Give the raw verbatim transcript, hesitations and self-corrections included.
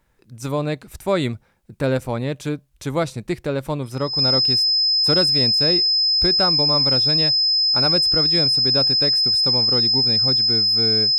dzwonek w twoim telefonie, czy, czy właśnie tych telefonów z roku na rok jest coraz więcej? Pytam, bo mam wrażenie, a nawet sprawdziłem sobie daty tekstów z tobą w roli głównej, choćby w